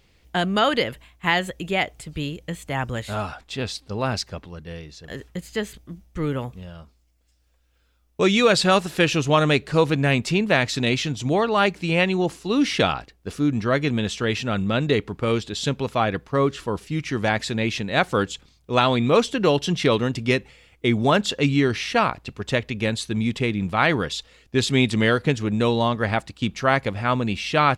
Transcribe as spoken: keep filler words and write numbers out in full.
A motive has yet to be established. Ah, just the last couple of days. It's just brutal. Yeah. Well, U S health officials want to make covid nineteen vaccinations more like the annual flu shot. The Food and Drug Administration on Monday proposed a simplified approach for future vaccination efforts, allowing most adults and children to get a once-a-year shot to protect against the mutating virus. This means Americans would no longer have to keep track of how many shots